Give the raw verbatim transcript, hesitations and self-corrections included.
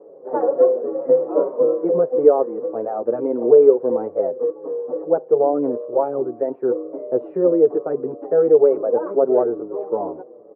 It must be obvious by now that I'm in way over my head, swept along in this wild adventure as surely as if I'd been carried away by the floodwaters of the Strong.